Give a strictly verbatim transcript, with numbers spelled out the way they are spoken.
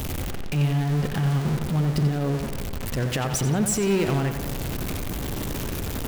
and um, wanted to know if there are jobs in Muncie. I wanted